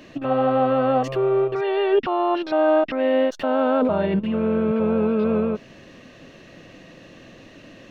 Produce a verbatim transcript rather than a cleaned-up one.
The spirit of the crystalline youth.